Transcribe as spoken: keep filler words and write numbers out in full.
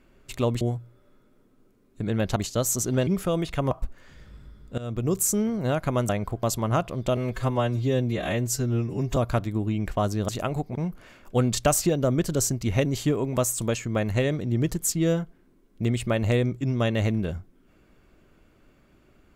Ich glaube, ich im Inventar habe ich das. Das Inventar ringförmig kann man äh, benutzen. Ja, kann man sagen, gucken, was man hat. Und dann kann man hier in die einzelnen Unterkategorien quasi sich angucken. Und das hier in der Mitte, das sind die Hände. Hier irgendwas, zum Beispiel meinen Helm in die Mitte ziehe, nehme ich meinen Helm in meine Hände.